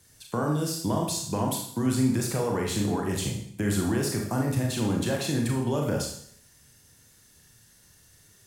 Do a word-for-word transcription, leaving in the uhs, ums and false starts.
Firmness, lumps, bumps, bruising, discoloration, or itching. There's a risk of unintentional injection into a blood vessel.